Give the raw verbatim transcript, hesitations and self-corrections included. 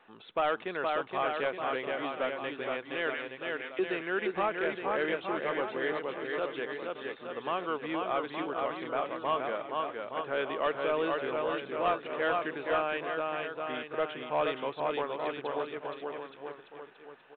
Spirekin or some podcast being used by Nicholas Narrative is a nerdy podcast where every episode we talk about various subjects. subjects. The manga review, obviously we're talking about manga. manga. I tell you the art style is the plot, character design, the production quality, and most importantly,